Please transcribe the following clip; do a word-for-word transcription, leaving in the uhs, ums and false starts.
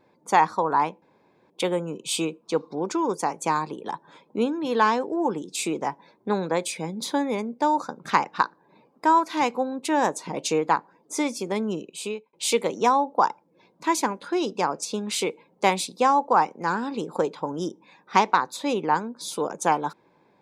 再后来，这个女婿就不住在家里了，云里来雾里去的，弄得全村人都很害怕。高太公这才知道自己的女婿是个妖怪，他想退掉亲事，但是妖怪哪里会同意，还把翠郎锁在了